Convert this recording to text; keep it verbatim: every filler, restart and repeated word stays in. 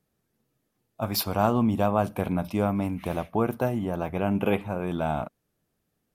Avisorado miraba alternativamente a la puerta y a la gran reja de la